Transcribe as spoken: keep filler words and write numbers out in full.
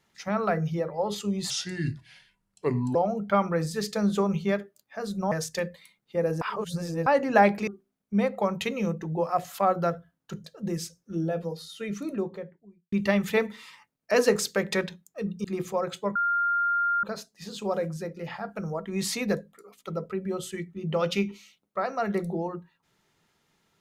trend line here. Also you see a long-term resistance zone here has not tested here as a house. This is highly likely may continue to go up further to these levels. So if we look at the time frame, as expected in forex forecast, this is what exactly happened. What we see that after the previous weekly doji, primarily gold